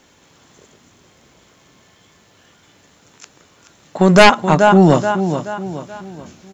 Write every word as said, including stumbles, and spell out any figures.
куда акула